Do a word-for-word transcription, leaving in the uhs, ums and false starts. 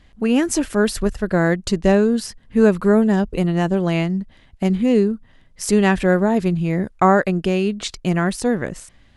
We answer first with regard to those who have grown up in another land and who, soon after arriving here, are engaged in our service.